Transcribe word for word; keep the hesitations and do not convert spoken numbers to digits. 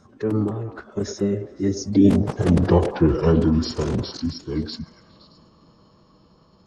Doctor Mark Hussey is Dean and Doctor Adam Sands is the Executive.